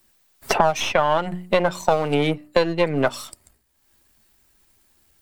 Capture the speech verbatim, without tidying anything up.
Tá Seán ina chónaí i Limnach.